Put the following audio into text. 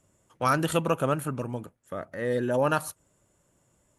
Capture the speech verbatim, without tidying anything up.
وعندي خبرة كمان في البرمجة، فلو انا